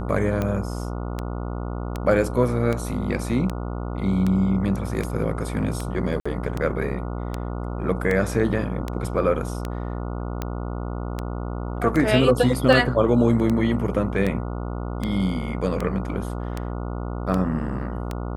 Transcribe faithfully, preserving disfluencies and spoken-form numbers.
varias, varias cosas y así. Y mientras ella está de vacaciones, yo me voy a encargar de lo que hace ella, en pocas palabras. Creo que Ok, diciéndolo así entonces suena como te- algo muy, muy, muy importante. Y bueno, realmente lo es. Am,